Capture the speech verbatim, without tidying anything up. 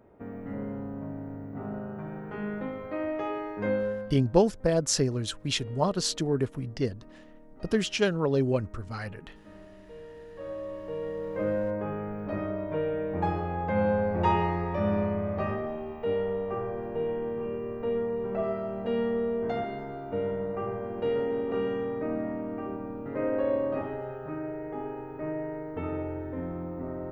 Being both bad sailors, we should want a steward if we did, but there's generally one provided.